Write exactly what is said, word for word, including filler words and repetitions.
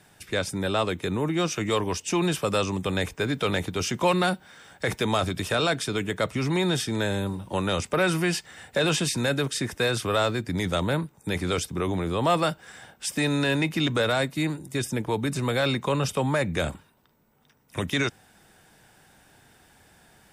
Πια στην Ελλάδα ο καινούριος, ο Γιώργος Τσούνης, φαντάζομαι τον έχετε δει, τον έχετε ως εικόνα. Έχετε μάθει ότι έχει αλλάξει εδώ και κάποιους μήνες, είναι ο νέος πρέσβης. Έδωσε συνέντευξη χτες βράδυ, την είδαμε, την έχει δώσει την προηγούμενη εβδομάδα, στην Νίκη Λιμπεράκη και στην εκπομπή της Μεγάλη Εικόνα στο Μέγκα. Ο κύριος